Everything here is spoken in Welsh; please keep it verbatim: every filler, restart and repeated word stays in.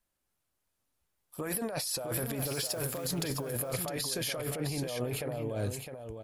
Flwyddyn nesaf, fe fydd yr Eisteddfod yn digwydd ar faes y Sioe Frenhinol yn Llanelwedd.